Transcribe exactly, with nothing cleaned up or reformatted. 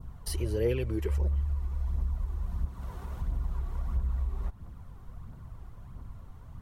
This is really beautiful.